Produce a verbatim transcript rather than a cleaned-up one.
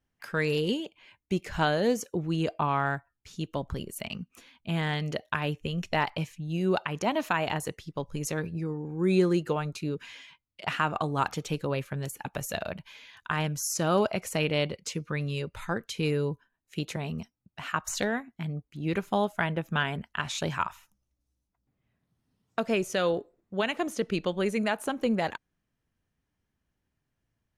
create because we are people pleasing. And I think that if you identify as a people pleaser, you're really going to have a lot to take away from this episode. I am so excited to bring you part two featuring Hapster and beautiful friend of mine, Ashley Hoff. Okay, so when it comes to people pleasing, that's something that